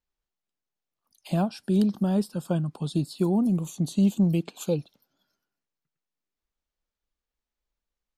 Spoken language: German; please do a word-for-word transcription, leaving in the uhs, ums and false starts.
Er spielt meist auf einer Position im offensiven Mittelfeld.